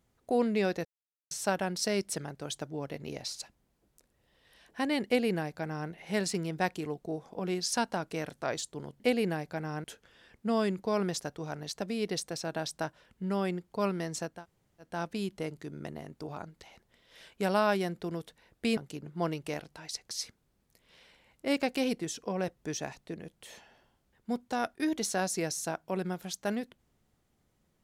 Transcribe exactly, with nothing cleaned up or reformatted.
kunnioitettu sata seitsemäntoista vuoden iässä. Hänen elinaikanaan Helsingin väkiluku oli satakertaistunut elinaikanaan noin kolmetuhattaviisisataa noin kolmesataaviisikymmentätuhatta ja laajentunut pintankin moninkertaiseksi. Eikä kehitys ole pysähtynyt, mutta yhdessä asiassa olemme vasta nyt